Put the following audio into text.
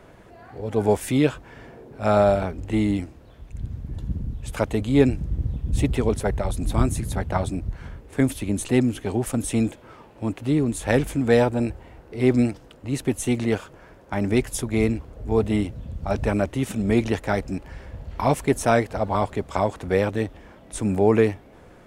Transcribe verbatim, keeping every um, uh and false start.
oder wo wir äh, die Strategien Südtirol zwanzig zwanzig bis zwanzig fünfzig ins Leben gerufen sind und die uns helfen werden, eben diesbezüglich einen Weg zu gehen, wo die alternativen Möglichkeiten aufgezeigt, aber auch gebraucht werden zum Wohle